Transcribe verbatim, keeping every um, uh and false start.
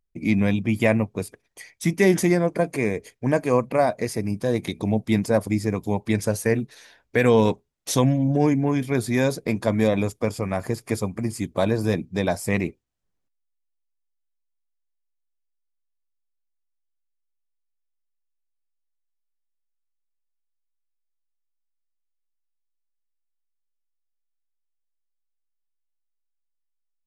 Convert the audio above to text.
y no el villano, pues sí te enseñan otra que, una que otra escenita de que cómo piensa Freezer o cómo piensa Cell, pero son muy, muy reducidas en cambio a los personajes que son principales de, de la serie.